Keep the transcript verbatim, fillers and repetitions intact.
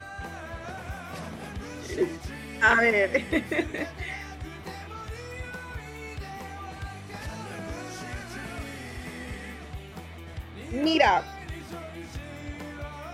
A ver. Mira,